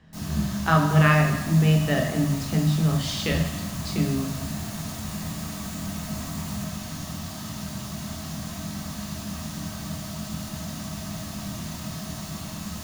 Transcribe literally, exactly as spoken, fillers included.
Um, when I made the intentional shift to